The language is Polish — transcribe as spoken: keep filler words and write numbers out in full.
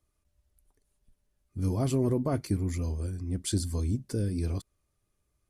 Wyłażą robaki różowe, nieprzyzwoite i roz...